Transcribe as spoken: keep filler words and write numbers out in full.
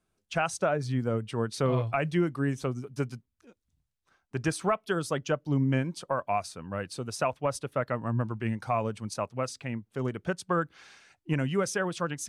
chastise you though, George. So oh. I do agree. So the, the, the The disruptors like JetBlue Mint are awesome, right? So the Southwest effect, I remember being in college when Southwest came Philly to Pittsburgh. You know, U S Air was charging